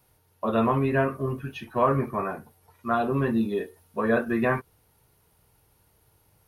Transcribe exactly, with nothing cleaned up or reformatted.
آدما میرن اون تو چیکار میکنن؟ معلومه دیگه، باید بگم